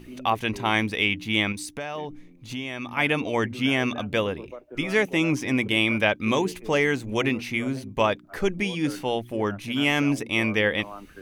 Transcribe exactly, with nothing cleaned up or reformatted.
oftentimes a G M spell, G M item, or G M ability. These are things in the game that most players wouldn't choose, but could be useful for G Ms and their... In-